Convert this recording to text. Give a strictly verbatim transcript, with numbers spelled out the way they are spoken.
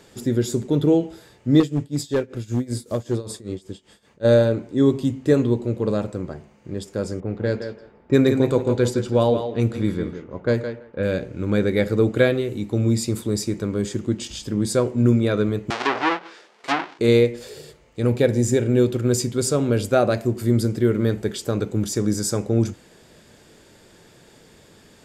combustíveis sob controle, mesmo que isso gere prejuízo aos seus acionistas. Uh, eu aqui tendo a concordar também, neste caso em concreto, tendo em conta o contexto atual em que vivemos, ok? Uh, no meio da guerra da Ucrânia e como isso influencia também os circuitos de distribuição, nomeadamente no Brasil, que é, eu não quero dizer neutro na situação, mas dado aquilo que vimos anteriormente da questão da comercialização com os